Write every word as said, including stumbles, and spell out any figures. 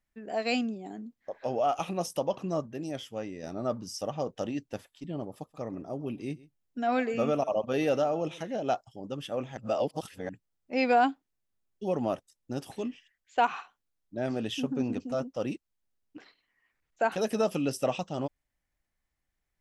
الأغاني يعني. هو احنا استبقنا الدنيا شوية يعني. انا بصراحة طريقة تفكيري انا بفكر من اول ايه، نقول باب ايه؟ العربية ده اول حاجة. لا هو ده مش اول حاجة بقى، اول حاجة ايه بقى؟ سوبر ماركت ندخل صح. نعمل الشوبينج بتاع الطريق. كده صح. كده في الاستراحات هنقعد